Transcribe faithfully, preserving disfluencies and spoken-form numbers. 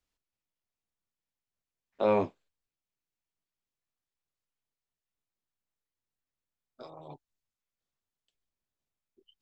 اه. آه.